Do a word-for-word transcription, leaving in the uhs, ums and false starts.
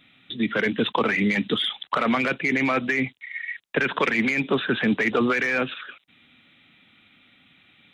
diferentes corregimientos. Bucaramanga tiene más de tres corregimientos, sesenta y dos veredas.